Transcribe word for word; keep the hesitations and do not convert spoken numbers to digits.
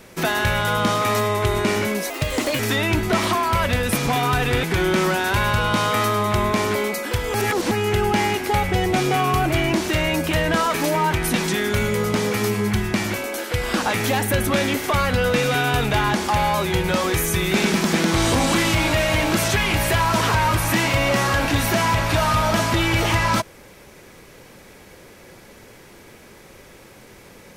found. They think the hardest part is around. When we wake up in the morning thinking of what to do, I guess that's when you finally learn that all you know is see through. We name the streets our house in, 'cause they're gonna be hell.